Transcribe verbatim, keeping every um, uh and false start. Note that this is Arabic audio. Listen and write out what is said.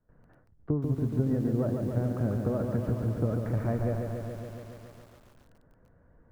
تظبط الدنيا دلوقتي، فاهم؟ سواء كشغل سواء كحاجة.